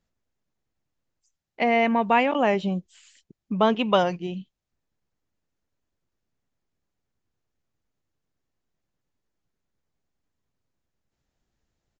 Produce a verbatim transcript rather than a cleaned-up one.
É Mobile Legends. Bang Bang.